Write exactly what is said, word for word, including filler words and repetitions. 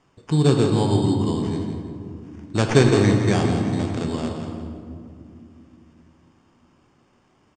Lettura del nuovo glucosio. La cellula in fiamme si traguarda.